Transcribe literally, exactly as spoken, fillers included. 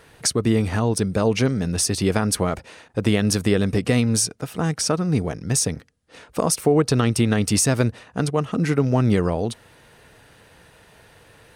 were being held in Belgium in the city of Antwerp. At the end of the Olympic Games, the flag suddenly went missing. Fast forward to nineteen ninety-seven, and one hundred one-year-old